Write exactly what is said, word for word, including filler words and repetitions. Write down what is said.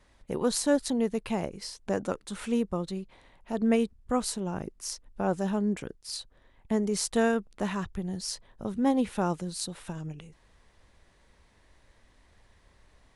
It was certainly the case that Doctor Fleabody had made proselytes by the hundreds and disturbed the happiness of many fathers of families.